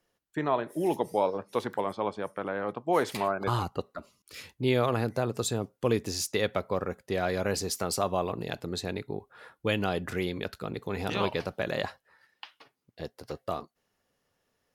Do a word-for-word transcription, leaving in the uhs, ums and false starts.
finaalin ulkopuolelle tosi paljon sellaisia pelejä, joita voisi mainita. Ah, totta. Niin onhan täällä tosiaan poliittisesti epäkorrektia ja Resistance Avalonia ja tämmöisiä niin kuin When I Dream, jotka on niin kuin ihan Joo. oikeita pelejä. Että tota,